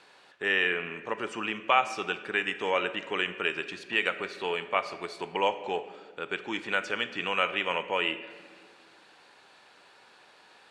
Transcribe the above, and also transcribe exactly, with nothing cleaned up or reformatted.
eh, proprio sull'impasse del credito alle piccole imprese. Ci spiega questo impasse, questo blocco eh, per cui i finanziamenti non arrivano poi